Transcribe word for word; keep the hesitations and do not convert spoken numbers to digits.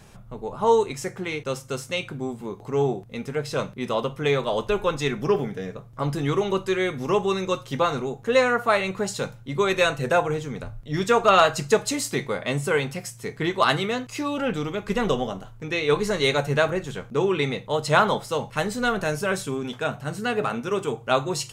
하고 How exactly does the snake move, grow, interaction with other player가 어떨 건지를 물어봅니다. 얘가 아무튼 이런 것들을 물어보는 것 기반으로 clarifying question, 이거에 대한 대답을 해줍니다. 유저가 직접 칠 수도 있고요. answer in text. 그리고 아니면 Q를 누르면 그냥 넘어간다. 근데 여기서는 얘가 대답을 해주죠. no limit. 어 제한 없어. 단순하면 단순할 수 좋으니까 단순하게 만들어줘 라고 시키